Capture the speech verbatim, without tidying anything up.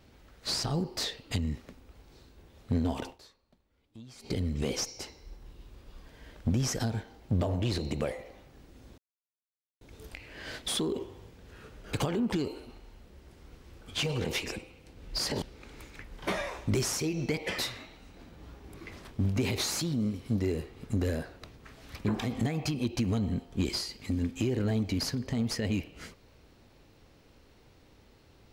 South and North, East and West, these are boundaries of the world. So, according to geographical, they said that they have seen the the in nineteen eighty-one, yes, in the year ninety. Sometimes I